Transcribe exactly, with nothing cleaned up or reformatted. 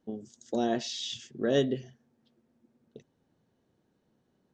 We'll flash red.